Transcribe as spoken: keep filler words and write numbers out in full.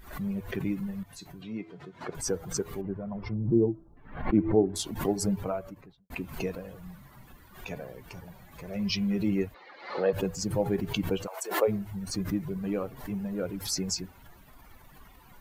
minha querida em psicologia, que eu teve que crescer, conceptualizar novos modelos e pô-los, pô-los em práticas, aquilo que era, que era, que era, que era a engenharia, é, portanto, desenvolver equipas de alto desempenho no sentido de maior e maior eficiência